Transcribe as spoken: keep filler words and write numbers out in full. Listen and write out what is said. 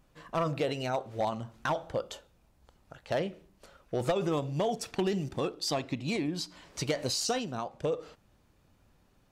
and I'm getting out one output. Okay? Although there are multiple inputs I could use to get the same output,